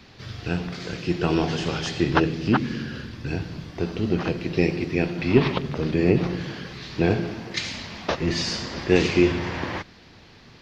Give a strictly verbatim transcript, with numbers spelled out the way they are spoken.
Né? Aqui tá a nossa churrasqueirinha aqui, né? Tá tudo aqui, tem aqui, tem a pia também, né? Esse tem aqui